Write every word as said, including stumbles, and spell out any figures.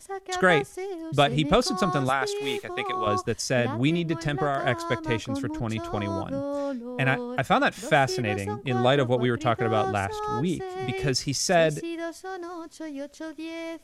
It's great. But he posted something last week, I think it was, that said, we need to temper our expectations for twenty twenty-one. And I, I found that fascinating in light of what we were talking about last week, because he said,